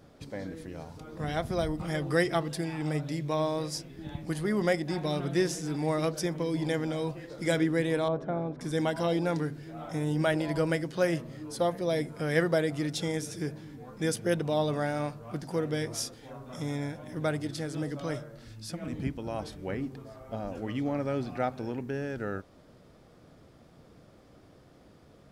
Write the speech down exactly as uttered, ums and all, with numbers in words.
Expanded for y'all. Right, I feel like we're going to have great opportunity to make deep balls, which we were making deep balls, but this is a more up-tempo. You never know. You got to be ready at all times because they might call your number, and you might need to go make a play. So I feel like uh, everybody get a chance to, they'll spread the ball around with the quarterbacks, and everybody get a chance to make a play. So many people lost weight. Uh, were you one of those that dropped a little bit, or?